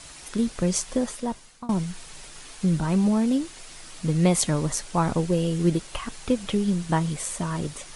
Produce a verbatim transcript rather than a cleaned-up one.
sleepers still slept on, and by morning the miser was far away with the captive dream by his side.